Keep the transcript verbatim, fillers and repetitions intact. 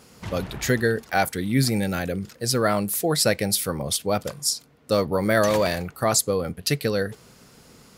Bug to trigger after using an item is around four seconds for most weapons. The Romero and crossbow in particular